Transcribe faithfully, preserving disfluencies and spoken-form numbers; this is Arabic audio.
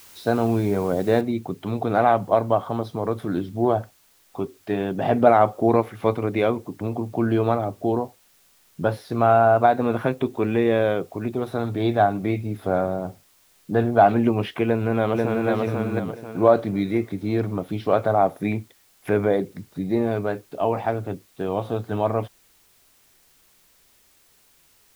ثانوي واعدادي كنت ممكن العب اربع خمس مرات في الاسبوع. كنت بحب العب كوره في الفتره دي قوي، كنت ممكن كل يوم العب كوره. بس ما بعد ما دخلت الكليه، كليتي مثلا بعيده عن بيتي، ف ده بيبقى عامل لي مشكله ان انا ان مثلا انا مثلا لازم مثلا الوقت بيضيع كتير، مفيش وقت العب فيه. فبقت الدنيا بقت اول حاجه كانت وصلت لمره